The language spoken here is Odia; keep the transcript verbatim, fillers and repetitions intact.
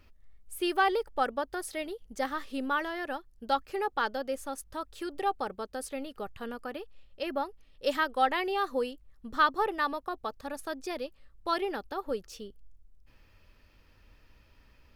ଶିୱାଲିକ୍ ପର୍ବତଶ୍ରେଣୀ, ଯାହା ହିମାଳୟର ଦକ୍ଷିଣ ପାଦଦେଶସ୍ଥ କ୍ଷୁଦ୍ର ପର୍ବତଶ୍ରେଣୀ ଗଠନ କରେ ଏବଂ ଏହା ଗଡ଼ାଣିଆ ହୋଇ ଭାଭର୍ ନାମକ ପଥରସଜ୍ଜାରେ ପରିଣତ ହୋଇଛି ।